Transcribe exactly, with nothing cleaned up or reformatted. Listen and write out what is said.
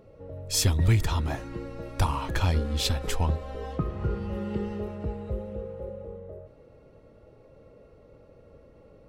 想为他们打开一扇窗。